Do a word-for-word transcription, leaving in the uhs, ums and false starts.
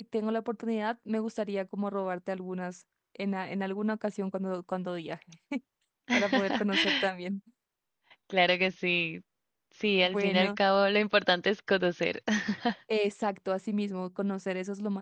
tengo la oportunidad, me gustaría como robarte algunas en, a- en alguna ocasión cuando, cuando viaje, para poder conocer también. Claro que sí. Sí, al fin y al Bueno, cabo lo importante es conocer. exacto, así mismo, conocer eso es lo más